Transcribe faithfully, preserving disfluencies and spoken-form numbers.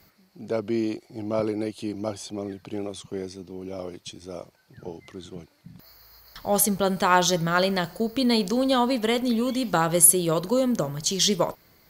da bi imali neki maksimalni prinos koji je zadovoljavajući za ovu proizvodnju. Osim plantaže malina, kupina i dunja, ovi vredni ljudi bave se i odgojom domaćih životinja.